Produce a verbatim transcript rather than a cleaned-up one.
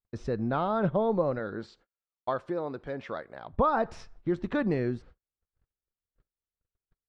It said non-homeowners are feeling the pinch right now. But here's the good news.